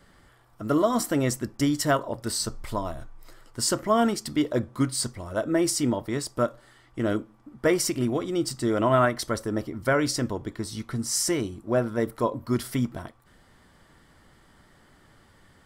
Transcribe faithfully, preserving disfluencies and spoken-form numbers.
And the last thing is the detail of the supplier. The supplier needs to be a good supplier. That may seem obvious, but you know, basically what you need to do, and on AliExpress they make it very simple because you can see whether they've got good feedback.